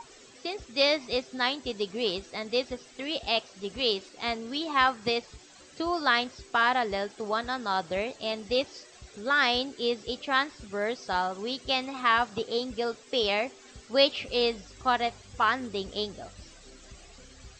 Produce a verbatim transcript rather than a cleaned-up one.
Since this is ninety degrees and this is three x degrees, and we have these two lines parallel to one another, and this line is a transversal, we can have the angle pair, which is corresponding angles.